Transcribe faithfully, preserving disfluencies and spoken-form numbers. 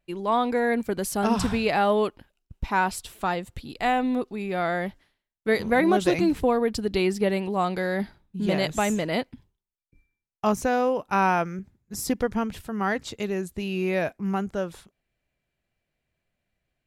longer and for the sun oh. to be out past five p.m. We are very, very much looking forward to the days getting longer minute yes. by minute. Also, um, super pumped for March. It is the month of